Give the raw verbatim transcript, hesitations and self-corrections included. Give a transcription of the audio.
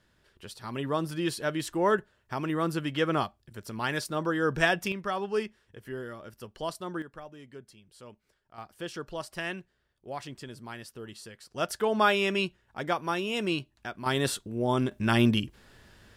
Just how many runs did you, have you scored? How many runs have you given up? If it's a minus number, you're a bad team probably. If you're if it's a plus number, you're probably a good team. So uh, Fisher plus ten. Washington is minus thirty-six. Let's go Miami. I got Miami at minus one ninety.